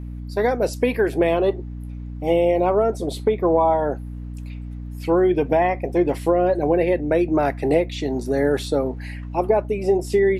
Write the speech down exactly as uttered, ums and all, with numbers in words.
So I got my speakers mounted, and I run some speaker wire through the back and through the front, and I went ahead and made my connections there. So I've got these in series